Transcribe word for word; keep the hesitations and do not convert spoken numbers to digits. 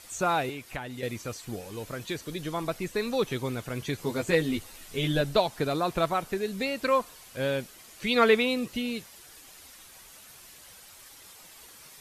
e Cagliari-Sassuolo. Francesco Di Giovan Battista in voce, con Francesco Caselli e il Doc dall'altra parte del vetro. Eh, fino alle venti